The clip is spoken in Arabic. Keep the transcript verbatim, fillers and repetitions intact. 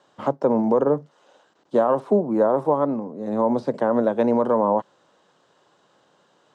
حتى من برّه يعرفوه ويعرفوا عنّه، يعني هو مثلًا كان عامل أغاني مرّة مع واحد